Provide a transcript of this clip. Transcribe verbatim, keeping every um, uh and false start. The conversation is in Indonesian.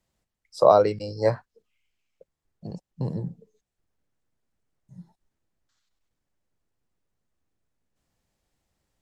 soal ininya. Mm-mm.